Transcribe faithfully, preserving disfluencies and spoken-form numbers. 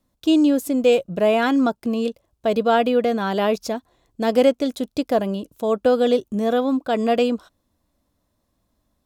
വിക്കി ന്യൂസിന്റെ Brian McNeil പരിപാടിയുടെ നാലാഴ്ച, നഗരത്തിൽ ചുറ്റിക്കറങ്ങി ഫോട്ടോകളിൽ നിറവും കണ്ണടയും ഹാജരാക്കി.